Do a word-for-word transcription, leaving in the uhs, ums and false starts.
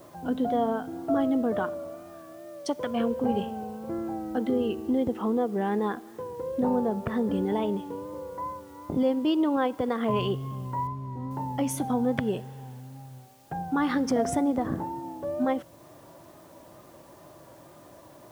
ꯑꯗꯨꯗ ꯃꯥꯏ ꯅꯝꯕꯔꯗꯣ ꯆꯠꯇꯕ ꯌꯥꯝ ꯀꯨꯏꯔꯦ ꯑꯗꯨꯏ ꯅꯣꯏꯗ ꯐꯥꯎꯅꯕ꯭ꯔꯥꯅ ꯅꯪꯉꯣꯟꯗ ꯑꯝꯇ ꯍꯪꯒꯦꯅ ꯂꯥꯛꯏꯅꯦ ꯂꯦꯝꯕꯤ ꯅꯨꯡꯉꯥꯏꯇꯅ ꯍꯥꯏꯔꯛꯏ ꯑꯩꯁꯨ ꯐꯥꯎꯅꯗꯤꯌꯦ ꯃꯥꯏ ꯍꯪꯖꯔꯛꯁꯅꯤꯗ ꯃꯥꯏ